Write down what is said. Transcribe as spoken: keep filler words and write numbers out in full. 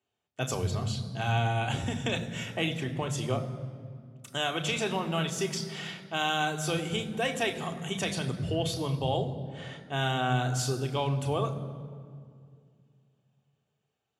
That's always nice. Uh, eighty-three points he got. Uh, but Cheese has one ninety-six. Uh, so he they take he takes home the porcelain bowl. Uh, so the golden toilet.